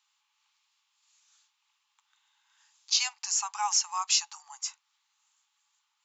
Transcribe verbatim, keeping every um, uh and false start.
Чем ты собрался вообще думать?